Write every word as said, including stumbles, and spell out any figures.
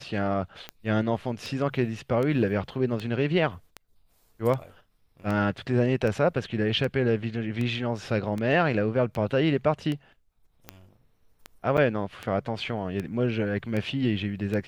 Il y a un, il y a un enfant de six ans qui a disparu, il l'avait retrouvé dans une rivière. Tu vois? Ouais. Mm. Ben, toutes les années, t'as ça parce qu'il a échappé à la vigi- vigilance de sa grand-mère, il a ouvert le portail, il est parti. Mm. Ah ouais, non, faut faire attention, hein. Il y a- Moi, je- avec ma fille, j'ai eu des accidents.